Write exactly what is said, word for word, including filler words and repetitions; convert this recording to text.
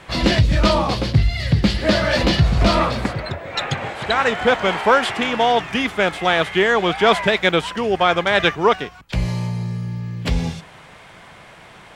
Kick it off. Here it comes. Scottie Pippen, first team all defense last year, was just taken to school by the Magic rookie.